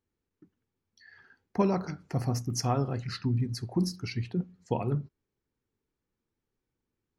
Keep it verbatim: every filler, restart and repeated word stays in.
Pollack verfasste zahlreiche Studien zur Kunstgeschichte, vor allem